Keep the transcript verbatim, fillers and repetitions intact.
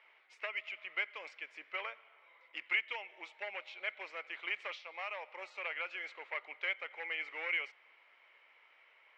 Stavit ću ti betonske cipele i pritom uz pomoć nepoznatih lica šamarao profesora građevinskog fakulteta kome je izgovorio